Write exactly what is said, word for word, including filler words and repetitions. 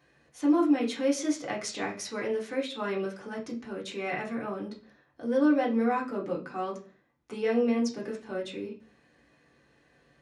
Some of my choicest extracts were in the first volume of collected poetry I ever owned, a little red Morocco book called The Young Man's Book of Poetry.